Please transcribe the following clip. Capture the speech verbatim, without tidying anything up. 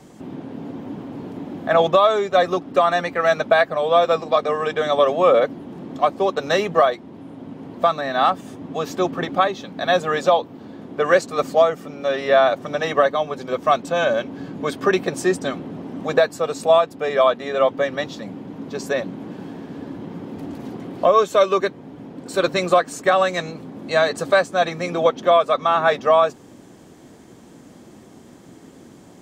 And although they looked dynamic around the back, and although they looked like they were really doing a lot of work, I thought the knee brake, funnily enough, was still pretty patient. And as a result, the rest of the flow from the uh, from the knee brake onwards into the front turn was pretty consistent with that sort of slide speed idea that I've been mentioning just then. I also look at sort of things like sculling, and you know, it's a fascinating thing to watch guys like Mahe Drive